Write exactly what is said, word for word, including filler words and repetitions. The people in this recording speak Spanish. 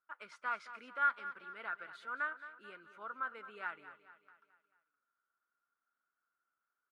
Está escrita en primera persona y en forma de diario.